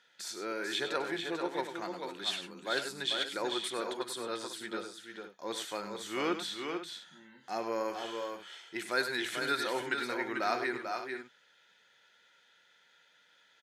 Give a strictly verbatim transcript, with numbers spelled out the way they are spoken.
Äh, ich hätte auf jeden Fall Bock auf Karneval. Ich weiß es nicht, ich glaube zwar trotzdem, dass es wieder ausfallen wird, aber ich weiß nicht, ich finde es auch mit den Regularien